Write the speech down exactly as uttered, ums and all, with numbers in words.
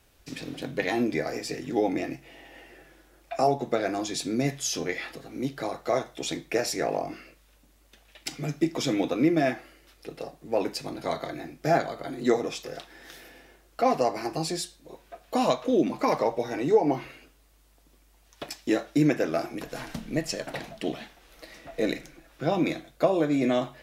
semmoisia brändiaiheisia juomia, niin alkuperäinen on siis Metsuri, tuota Mikael Karttusen käsialaa. Mä nyt pikkusen muutan nimeä tuota, vallitsevan raaka-aineen, pääraaka-aineen johdosta ja kaataa vähän. Tää on siis kaa, kuuma, kaakaopohjainen juoma ja ihmetellään mitä tähän metsäjätkään tulee. Eli Bramian kalleviinaa,